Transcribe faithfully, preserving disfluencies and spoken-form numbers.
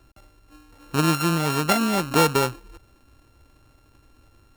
вынужденное ожидание годо